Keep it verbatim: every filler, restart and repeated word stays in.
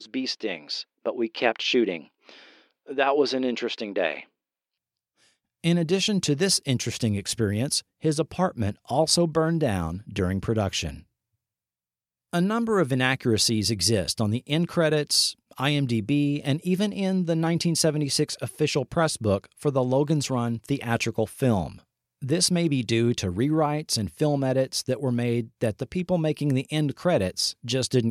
bee stings, but we kept shooting. That was an interesting day. In addition to this interesting experience, his apartment also burned down during production. A number of inaccuracies exist on the end credits, I M D B, and even in the nineteen seventy-six official press book for the Logan's Run theatrical film. This may be due to rewrites and film edits that were made that the people making the end credits just didn't